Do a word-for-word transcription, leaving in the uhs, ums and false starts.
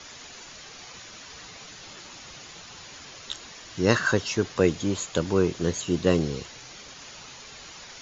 Я хочу пойти с тобой на свидание.